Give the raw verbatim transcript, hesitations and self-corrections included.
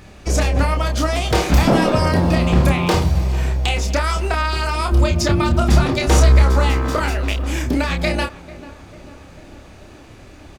Ignore my dream, and I learned anything. It's don't nod off with your motherfucking cigarette burning, knocking up.